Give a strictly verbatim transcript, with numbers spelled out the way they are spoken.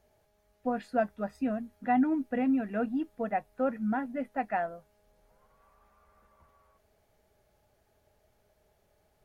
Por su actuación ganó un Premio Logie por actor más destacado.